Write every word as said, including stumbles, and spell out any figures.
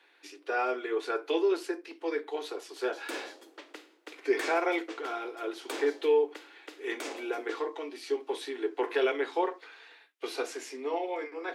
visitable, o sea, todo ese tipo de cosas, o sea, dejar al, al, al sujeto en la mejor condición posible, porque a lo mejor pues asesinó en una